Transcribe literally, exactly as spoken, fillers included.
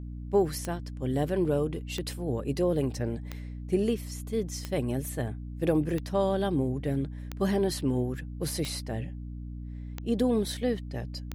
bosatt på Leven Road tjugotvå i Darlington, till livstidsfängelse för de brutala morden på hennes mor och syster. I domslutet